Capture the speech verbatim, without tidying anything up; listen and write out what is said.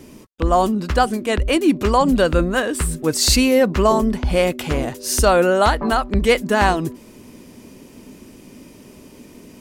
Blonde doesn't get any blonder than this, with sheer blonde hair care. So lighten up and get down.